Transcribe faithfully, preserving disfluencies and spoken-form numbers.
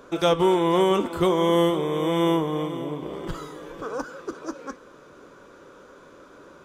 قبول کن